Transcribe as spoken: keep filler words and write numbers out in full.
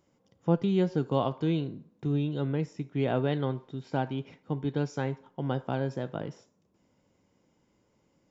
Forty years ago, after doing, doing a maths degree, I went on to study computer science on my father's advice.